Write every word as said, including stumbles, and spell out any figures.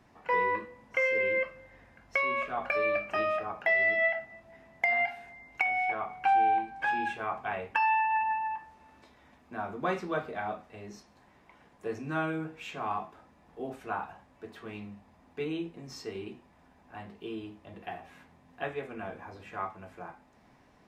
B, C, C sharp, B, D sharp, A, F, F sharp, G, G sharp, A. Now the way to work it out is there's no sharp or flat between B and C and E and F. Every other note has a sharp and a flat.